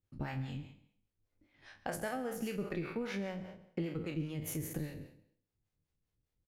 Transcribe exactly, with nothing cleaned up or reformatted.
бани. Оставалась либо прихожая, либо кабинет сестры.